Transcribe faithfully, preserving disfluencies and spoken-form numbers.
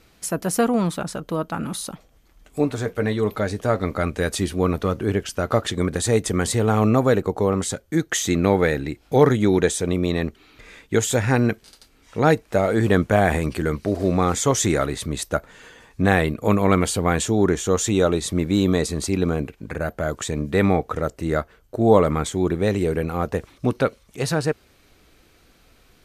tässä runsaassa tuotannossa. Unto Seppänen julkaisi Taakankantajat siis vuonna tuhatyhdeksänsataakaksikymmentäseitsemän. Siellä on novellikokoelmassa yksi novelli, Orjuudessa-niminen, jossa hän laittaa yhden päähenkilön puhumaan sosialismista. Näin, on olemassa vain suuri sosialismi, viimeisen silmänräpäyksen demokratia, kuoleman suuri veljeyden aate, mutta Esa Seppänen